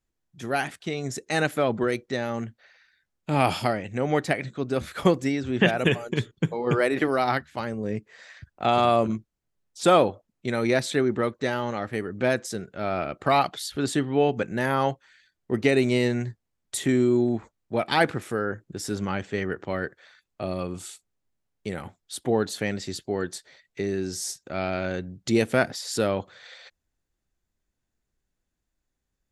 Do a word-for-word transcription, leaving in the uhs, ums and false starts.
DraftKings N F L breakdown. Oh, all right. No more technical difficulties. We've had a bunch, but we're ready to rock finally. Um, so, you know, yesterday we broke down our favorite bets and uh, props for the Super Bowl, but now we're getting in to what I prefer. This is my favorite part of, you know, sports, fantasy sports, is uh, D F S. So